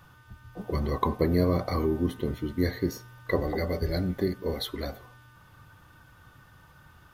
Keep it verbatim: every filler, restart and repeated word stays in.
Cuando acompañaba a Augusto en sus viajes, cabalgaba delante o a su lado.